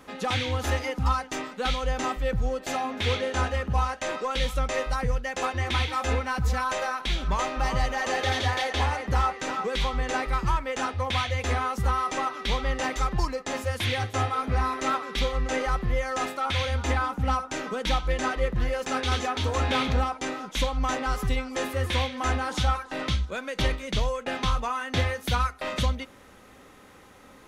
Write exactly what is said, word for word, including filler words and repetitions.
Jah know say it hot. They know them have to put some food in the pot. Well, listen, Peter, you dip on the microphone and chatter. Bang, ba da da da da da, it on top. We coming like a army that nobody can stop. Coming like a bullet, we say straight from a Glock. Soon we up here, Rasta know them can't flop. We dropping at the place like a jam tone and clap. Some man a sting, me say some man a shock. When me take it out, them a bandit stock. Some